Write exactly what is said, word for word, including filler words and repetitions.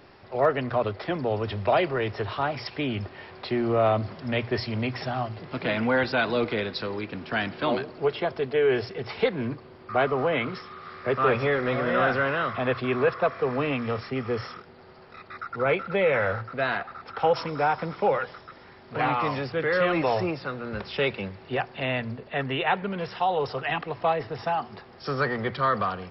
organ called a timbal, which vibrates at high speed to um, make this unique sound. Okay, and where is that located so we can try and film well, it? What you have to do is, it's hidden by the wings. Right oh, there. I hear it making oh, the yeah. noise right now. And if you lift up the wing, you'll see this right there. That. It's pulsing back and forth. Wow. You can just the barely timbal. see something that's shaking. Yeah, and, and the abdomen is hollow, so it amplifies the sound. So it's like a guitar body.